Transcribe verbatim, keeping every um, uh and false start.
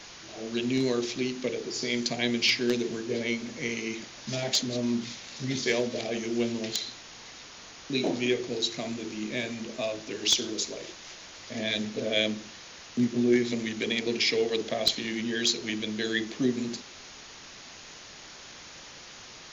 uh, renew our fleet, but at the same time ensure that we're getting a maximum resale value when those fleet vehicles come to the end of their service life. And um, we believe, and we've been able to show over the past few years, that we've been very prudent